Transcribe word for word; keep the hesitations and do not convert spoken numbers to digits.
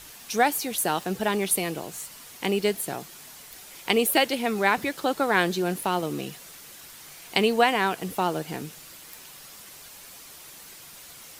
Dress yourself and put on your sandals." And he did so. And he said to him, "Wrap your cloak around you and follow me." And he went out and followed him.